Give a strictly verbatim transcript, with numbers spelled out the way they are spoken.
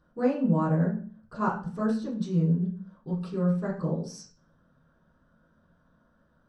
Rainwater caught the first of June will cure freckles.